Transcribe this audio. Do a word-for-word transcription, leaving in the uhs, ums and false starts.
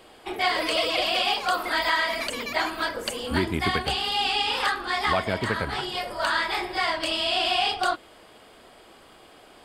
వీటిని ఇటు పెట్టండి, వాటిని అటు పెట్టండి.